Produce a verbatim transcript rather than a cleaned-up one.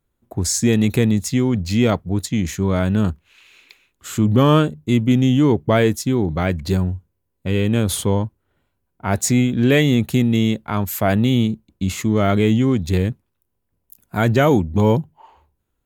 kò sí ẹnikẹ́ni tí ó jí àpótí ìṣúra náà, ṣùgbọ́n ebi ni yóò pa ẹ́ tí ò bá jẹun. Ẹyẹ náà sọ, àti lẹ́yìn kí ni àǹfààní ìṣúra rẹ yóò jẹ́? Ajá ò gbọ́.